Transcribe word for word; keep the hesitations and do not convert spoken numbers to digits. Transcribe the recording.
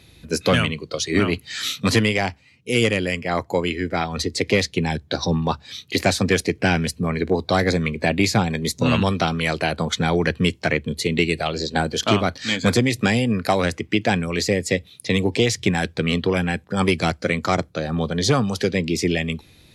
Se toimii niin kuin tosi hyvin. Mutta se, mikä ei edelleenkään ole kovin hyvä, on sitten se keskinäyttöhomma. Siis tässä on tietysti tämä, mistä me on nyt puhuttu aikaisemminkin, tämä design, että mistä voi mm. olla montaa mieltä, että onko nämä uudet mittarit nyt siinä digitaalisessa näytössä kivat. Ah, niin mutta se. se, mistä mä en kauheasti pitänyt, oli se, että se, se niin kuin keskinäyttö, mihin tulee näitä navigaattorin karttoja ja muuta, niin se on musta jotenkin silleen niin kuin